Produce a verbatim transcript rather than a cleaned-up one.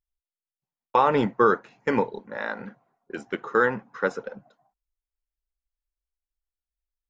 Bonnie Burke Himmelmann is the current president.